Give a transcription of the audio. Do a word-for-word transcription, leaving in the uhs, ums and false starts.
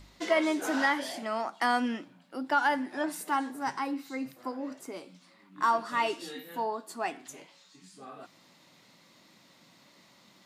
We're going international. Um, we've got a Lufthansa A three forty, L H four twenty.